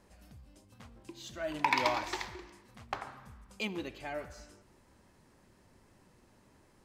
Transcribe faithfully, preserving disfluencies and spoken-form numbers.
Straight in with the ice. In with the carrots.